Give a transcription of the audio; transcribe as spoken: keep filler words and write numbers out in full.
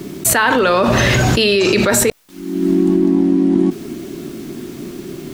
y, y pues sí.